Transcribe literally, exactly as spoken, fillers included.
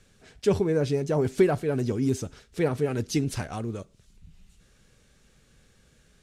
这后面一段时间将会非常非常的有意思，非常非常的精彩啊，路德。